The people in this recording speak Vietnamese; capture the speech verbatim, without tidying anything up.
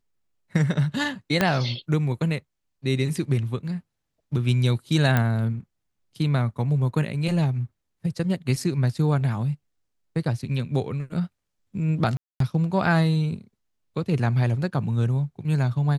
Ý là đưa mối quan hệ để đến sự bền vững á. Bởi vì nhiều khi là khi mà có một mối quan hệ nghĩa là phải chấp nhận cái sự mà chưa hoàn hảo ấy, với cả sự nhượng bộ nữa. Ừ, bản thân là không có ai có thể làm hài lòng tất cả mọi người đúng không, cũng như là không ai